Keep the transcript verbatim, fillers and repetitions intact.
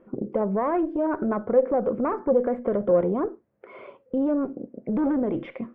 Давай, наприклад, в нас буде якась територія і долина річки.